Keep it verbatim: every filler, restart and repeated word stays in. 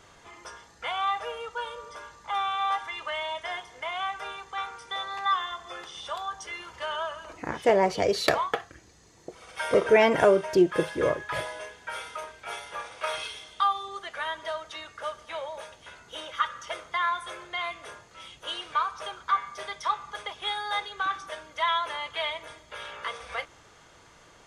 Mary went everywhere that Mary went, the lamb was sure to go. 好，再来下一首 The Grand Old Duke of York. Oh, the Grand Old Duke of York, he had ten thousand men. He marched them up to the top of the hill and he marched them down again. And when